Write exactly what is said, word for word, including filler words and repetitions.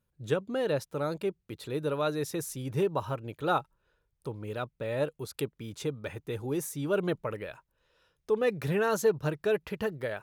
जब मैं रेस्तरां के पिछले दरवाजे से सीधे बाहर निकला तो मेरा पैर उसके पीछे बहते हुए सीवर में पड़ गया तो मैं घृणा से भर कर ठिठक गया।